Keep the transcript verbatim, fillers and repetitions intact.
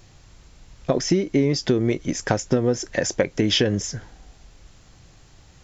Oxy aims to meet its customers' expectations.